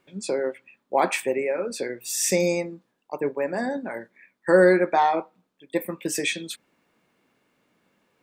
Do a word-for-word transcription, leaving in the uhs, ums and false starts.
or watched videos or seen other women or heard about the different positions.